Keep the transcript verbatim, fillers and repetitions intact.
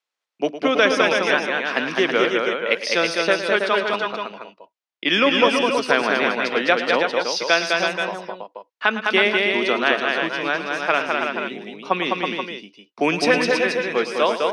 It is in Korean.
목표 달성 시간 단계별 액션 스텝 설정 방법. 일론 머스크도 사용하는 전략적 시간 사용법. 함께 도전할 소중한 사람들의 커뮤니티. 본체는 벌써